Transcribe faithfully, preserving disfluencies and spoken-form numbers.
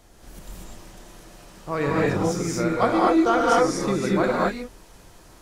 Oh yeah, oh, yeah, this is, uh, why do you, why do you, why do you, why do you